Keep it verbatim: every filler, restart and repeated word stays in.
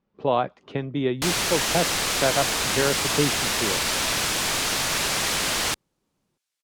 plot can be a useful test setup verification tool.